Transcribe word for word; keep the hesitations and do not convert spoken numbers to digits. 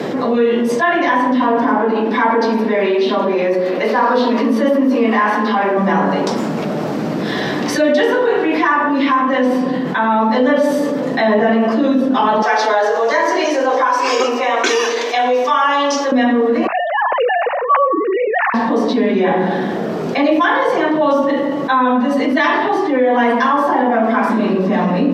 When studying asymptotic property, properties of variational behaviors, establishing consistency and asymptotic melody. So just a quick recap, we have this um, ellipse uh, that includes all the factorizable densities of the approximating family, and we find the member within posterior. And if find examples that um, this exact posterior lies outside of our approximating family.